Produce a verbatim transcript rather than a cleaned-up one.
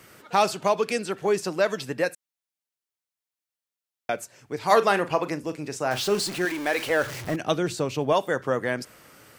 House Republicans are poised to leverage the debt cuts, with hardline Republicans looking to slash Social Security, Medicare, and other social welfare programs.